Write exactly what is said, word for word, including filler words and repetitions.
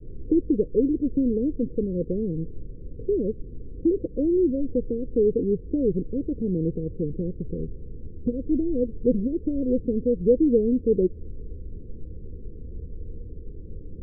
fifty to eighty percent less than similar brands. Plus, Click only works with factories that use safe and ethical manufacturing practices. Pack your bags with high-quality essentials you'll be wearing for vacation.